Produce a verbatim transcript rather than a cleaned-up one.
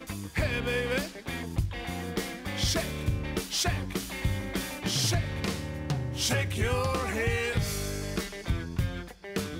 Hey baby, shake, shake, shake, shake your head.